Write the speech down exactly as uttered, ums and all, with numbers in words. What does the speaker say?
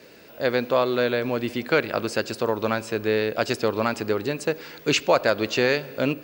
Eventualele modificări aduse acestor ordonanțe de, aceste ordonanțe de urgențe își poate aduce în